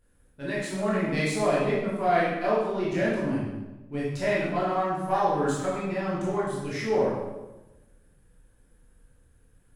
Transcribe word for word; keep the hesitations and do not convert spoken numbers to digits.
The next morning, they saw a dignified elderly gentleman with ten unarmed followers coming down towards the shore.